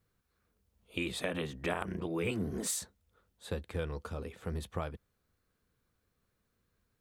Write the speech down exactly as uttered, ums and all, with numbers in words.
"He said his damned wings," said Colonel Cully from his private.